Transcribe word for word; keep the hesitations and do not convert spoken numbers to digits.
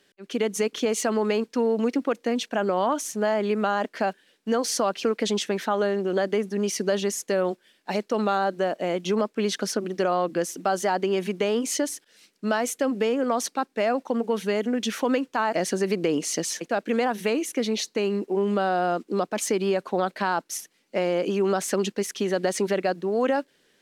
Eu queria dizer que esse é um momento muito importante para nós, né? Ele marca não só aquilo que a gente vem falando, né, desde o início da gestão, a retomada é, de uma política sobre drogas baseada em evidências, mas também o nosso papel como governo de fomentar essas evidências. Então, é a primeira vez que a gente tem uma, uma parceria com a CAPES é, e uma ação de pesquisa dessa envergadura.